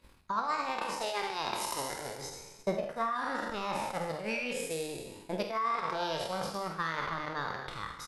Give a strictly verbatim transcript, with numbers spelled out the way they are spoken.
All I have to say on that score is that the cloud has passed from the dreary sea, and the God of day is once more high upon the mountain tops.